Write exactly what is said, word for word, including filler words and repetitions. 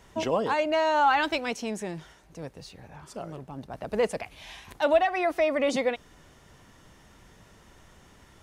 Enjoy it. I know. I don't think my team's going to do it this year, though. Sorry. I'm a little bummed about that, but it's okay. Uh, whatever your favorite is, you're going to...